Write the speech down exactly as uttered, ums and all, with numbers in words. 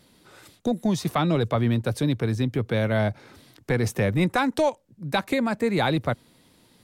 con cui si fanno le pavimentazioni, per esempio per, per esterni. Intanto, da che materiali parliamo?